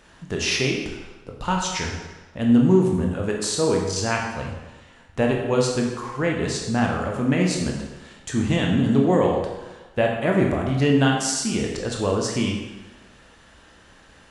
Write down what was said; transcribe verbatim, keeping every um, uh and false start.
the shape, the posture, and the movement of it so exactly that it was the greatest matter of amazement to him in the world that everybody did not see it as well as he.